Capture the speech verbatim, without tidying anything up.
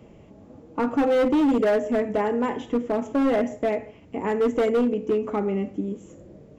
Our community leaders have done much to foster respect and understanding between communities